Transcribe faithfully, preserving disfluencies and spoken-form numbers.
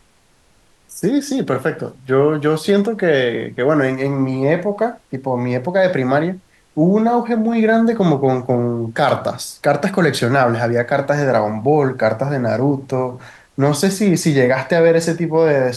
Sí, sí, perfecto. Yo, yo siento que, que bueno, en, en mi época, tipo mi época de primaria, hubo un auge muy grande como con, con cartas, cartas coleccionables. Había cartas de Dragon Ball, cartas de Naruto. No sé si, si llegaste a ver ese tipo de,